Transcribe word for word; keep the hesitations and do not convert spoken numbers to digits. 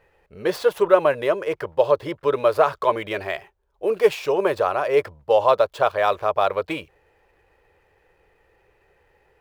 Mister Subramaniam ایک بہت ہی پرمزاح comedian ہیں۔ ان کے شو میں جانا ایک بہت اچھا خیال تھا، پاروتی۔